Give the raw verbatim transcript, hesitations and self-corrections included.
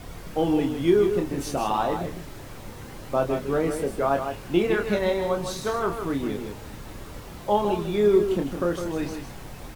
Only you can decide by the grace of God. Neither can anyone serve for you. Only you can personally